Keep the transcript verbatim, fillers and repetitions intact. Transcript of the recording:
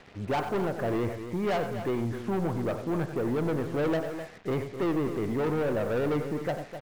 Ya con la carestía de insumos y vacunas que había en Venezuela, este deterioro de la red eléctrica